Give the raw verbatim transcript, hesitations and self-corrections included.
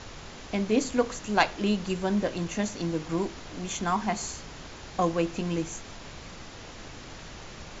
And this looks likely given the interest in the group, which now has a waiting list.